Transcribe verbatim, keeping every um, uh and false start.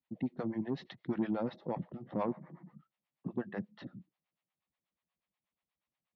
Anti-communist guerrillas often fought to the death.